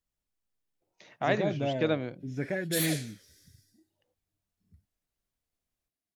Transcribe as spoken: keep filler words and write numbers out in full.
عادي الذكاء مش مشكلة ده م الذكاء ده نسبي.